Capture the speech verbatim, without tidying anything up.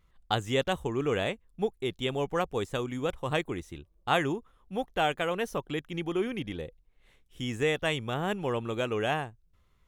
আজি এটা সৰু ল'ৰাই মোক এ টি এম.ৰ পৰা পইচা উলিওৱাত সহায় কৰিছিল আৰু মোক তাৰ কাৰণে চকলেট কিনিবলৈও নিদিলে। সি যে এটা ইমান মৰমলগা ল'ৰা।